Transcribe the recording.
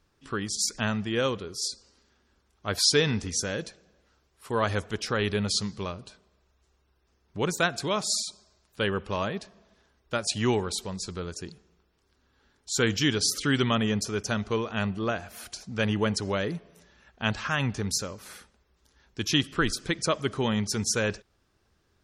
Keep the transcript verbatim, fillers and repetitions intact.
priests and the elders. "I've sinned," he said, "for I have betrayed innocent blood." "What is that to us?" they replied. "That's your responsibility." So Judas threw the money into the temple and left. Then he went away and hanged himself. The chief priests picked up the coins and said,